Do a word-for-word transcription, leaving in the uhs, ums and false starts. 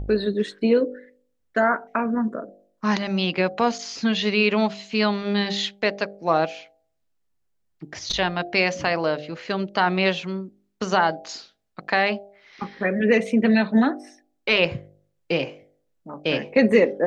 coisas do estilo, está à vontade. Olha, amiga, posso sugerir um filme espetacular que se chama P S I Love You. O filme está mesmo pesado, ok? Ok, mas é assim também romance? É, é, Ok. é. Quer dizer,